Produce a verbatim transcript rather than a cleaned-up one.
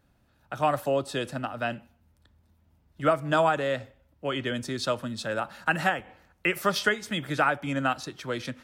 I can't afford to attend that event. You have no idea what you're doing to yourself when you say that. And hey, it frustrates me because I've been in that situation.